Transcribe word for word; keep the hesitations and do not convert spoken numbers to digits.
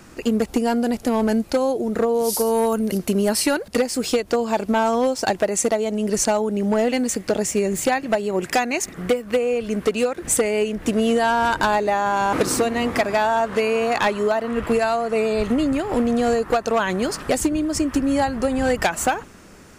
investigando en este momento un robo con intimidación. Tres sujetos armados al parecer habían ingresado a un inmueble en el sector residencial Valle Volcanes. Desde el interior se intimida a la persona encargada de ayudar en el cuidado del niño, un niño de cuatro años, y asimismo se intimida al dueño de casa.